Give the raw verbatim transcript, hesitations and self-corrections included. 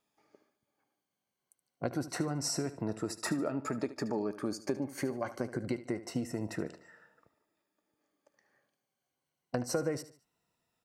It was too uncertain, it was too unpredictable, it was didn't feel like they could get their teeth into it. And so they